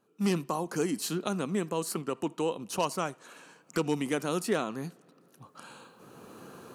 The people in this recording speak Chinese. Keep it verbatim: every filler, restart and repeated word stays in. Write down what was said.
面包可以吃，啊，那面包剩的不多，哇塞，都无物件通吃呢。